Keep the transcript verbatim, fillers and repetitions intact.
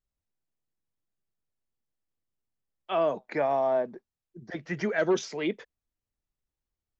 Oh God. Like, did you ever sleep?